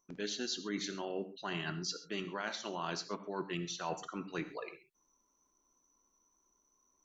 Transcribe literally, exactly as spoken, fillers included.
ambitious regional plans being rationalized before being shelved completely.